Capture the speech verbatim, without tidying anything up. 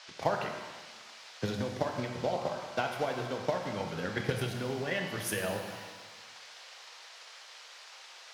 parking. Because there's no parking at the ballpark. That's why there's no parking over there, because there's no land for sale